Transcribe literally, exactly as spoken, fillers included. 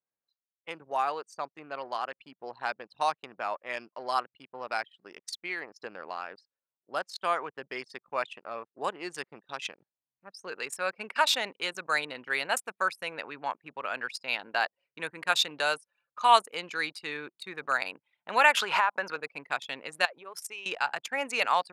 And while it's something that a lot of people have been talking about and a lot of people have actually experienced in their lives, let's start with the basic question of what is a concussion? Absolutely. So a concussion is a brain injury, and that's the first thing that we want people to understand that, you know, concussion does cause injury to to the brain. And what actually happens with a concussion is that you'll see a, a transient alter,